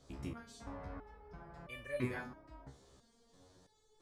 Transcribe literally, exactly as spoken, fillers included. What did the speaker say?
víctimas. En realidad,